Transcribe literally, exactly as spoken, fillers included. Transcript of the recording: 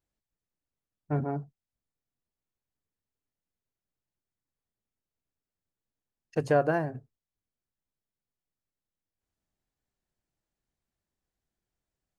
हाँ हाँ। अच्छा ज्यादा है।